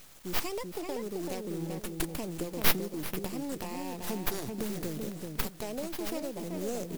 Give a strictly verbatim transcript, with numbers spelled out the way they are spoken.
이 산악도감으로 일하고 있는 독특한 이력을 지니고 있기도 합니다. 작가는 소설의 말미에